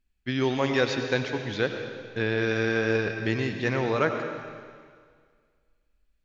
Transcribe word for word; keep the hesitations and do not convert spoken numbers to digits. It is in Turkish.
Bir olman gerçekten çok güzel. Ee, beni genel olarak